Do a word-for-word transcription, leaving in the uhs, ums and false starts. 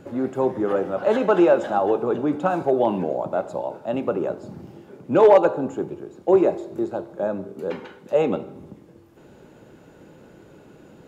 Utopia right enough. Anybody else now? We've time for one more, that's all. Anybody else? No other contributors. Oh yes, is that um, uh, Eamon?